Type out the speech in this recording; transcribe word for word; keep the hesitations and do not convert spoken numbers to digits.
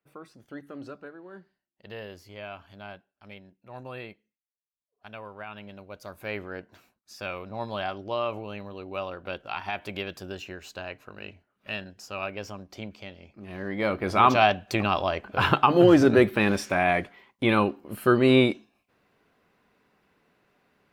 first of the three thumbs up everywhere? It is, yeah. And I, I mean, normally, I know we're rounding into what's our favorite. So normally I love William Ridley Weller, but I have to give it to this year's stag for me. And so I guess I'm Team Kenny. There we go. Because I'm, I do not like. But. I'm always a big fan of stag. You know, for me,